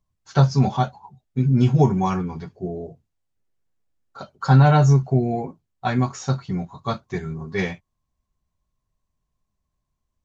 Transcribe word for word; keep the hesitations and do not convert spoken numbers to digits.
二つもは、二ホールもあるので、こう、か必ずこう、アイマックス 作品もかかってるので、